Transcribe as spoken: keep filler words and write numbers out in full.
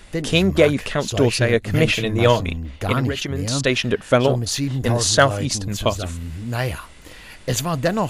King gave Count d'Orsay a commission in the army, in a regiment stationed at Vallon in the southeastern part of... Naja, es war dennoch